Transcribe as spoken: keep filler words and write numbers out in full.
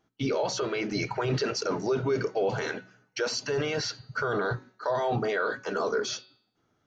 He also made the acquaintance of Ludwig Uhland, Justinus Kerner, Karl Mayr and others.